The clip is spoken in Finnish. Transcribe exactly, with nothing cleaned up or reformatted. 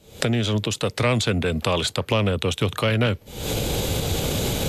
niin sanotusta transcendentaalista planeetoista, jotka ei näy